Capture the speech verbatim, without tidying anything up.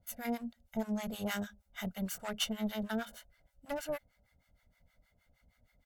Catherine and Lydia had been fortunate enough never